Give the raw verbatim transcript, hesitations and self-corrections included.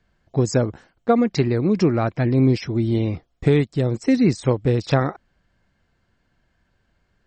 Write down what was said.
Gozab Kamatile Ngudula Talimi Shuyin, Pe Jiang City Sobe Chang